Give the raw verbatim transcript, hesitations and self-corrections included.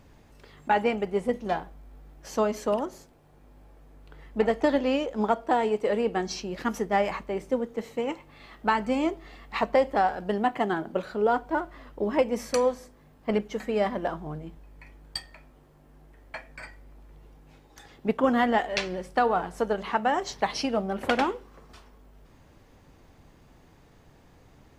بعدين بدي زد لها صويا صوص. بدها تغلي مغطايه تقريبا شي خمس دقائق حتى يستوي التفاح. بعدين حطيتها بالمكنه بالخلاطه، وهيدي الصوص اللي بتشوفيها هلا هون بيكون هلا استوى صدر الحبش. رح شيله من الفرن.